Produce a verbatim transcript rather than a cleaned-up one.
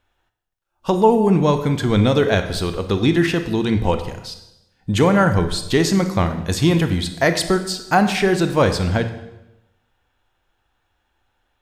Hello and welcome to another episode of the Leadership Loading Podcast. Join our host, Jason McLaren, as he interviews experts and shares advice on how